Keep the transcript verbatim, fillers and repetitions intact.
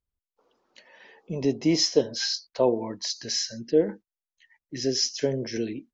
In the distance, towards the center, is a strangely